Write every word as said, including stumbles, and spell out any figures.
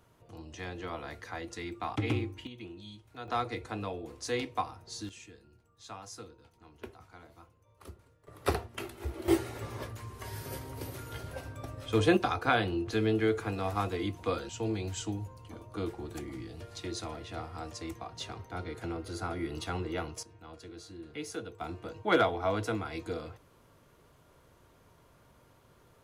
我们现在就要来开这一把 A P 零一。那大家可以看到，我这一把是选沙色的，那我们就打开来吧。首先打开，你这边就会看到它的一本说明书，有各国的语言，介绍一下它这一把枪。大家可以看到，这是它原枪的样子。然后这个是黑色的版本，未来我还会再买一个